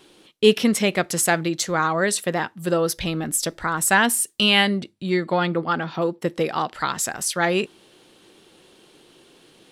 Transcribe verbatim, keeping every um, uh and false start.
it can take up to seventy-two hours for that for those payments to process, and you're going to want to hope that they all process, right?